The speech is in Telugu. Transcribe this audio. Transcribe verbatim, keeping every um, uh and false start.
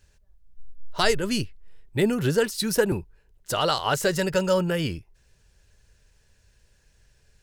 హాయ్ రవి, నేను రిజల్ట్స్ చూశాను. చాలా ఆశాజనకంగా ఉన్నాయి.